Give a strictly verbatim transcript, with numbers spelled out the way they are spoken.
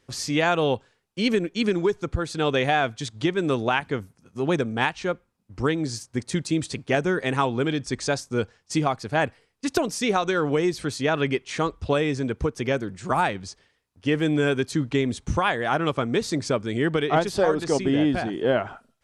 Seattle, even even with the personnel they have, just given the lack of the way the matchup brings the two teams together and how limited success the Seahawks have had, just don't see how there are ways for Seattle to get chunk plays and to put together drives given the the two games prior. I don't know if I'm missing something here, but it, it's just hard to see that path. I'd say it was going to be easy, yeah.